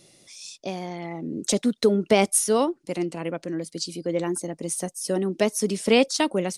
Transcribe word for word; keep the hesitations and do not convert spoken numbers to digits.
Ehm, c'è tutto un pezzo, per entrare proprio nello specifico dell'ansia da prestazione, un pezzo di freccia, quella